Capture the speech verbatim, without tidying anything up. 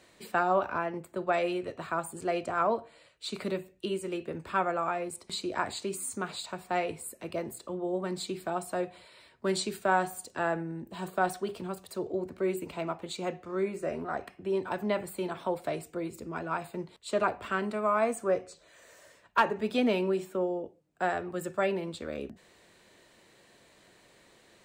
fell, and the way that the house is laid out, she could have easily been paralysed. She actually smashed her face against a wall when she fell. So when she first, um, her first week in hospital, all the bruising came up and she had bruising, like the, I've never seen a whole face bruised in my life. And she had like panda eyes, which at the beginning we thought um, was a brain injury.